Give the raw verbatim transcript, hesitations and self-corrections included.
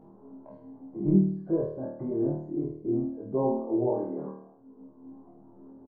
His first appearance is in Dog Warrior.